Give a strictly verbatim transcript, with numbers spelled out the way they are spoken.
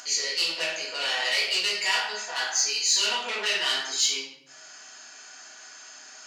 In particolare, i backup fazzi sono problematici.